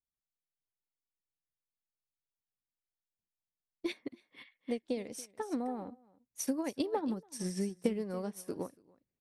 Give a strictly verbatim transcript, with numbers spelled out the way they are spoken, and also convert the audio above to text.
できる。しかも、すごい今も続いてるのがすごい。